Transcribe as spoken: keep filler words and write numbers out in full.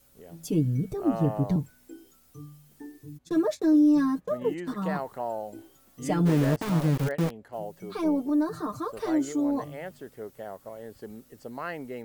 却一动也不动。什么声音啊，这么吵！小母牛大人说：“害我不能好好看书。”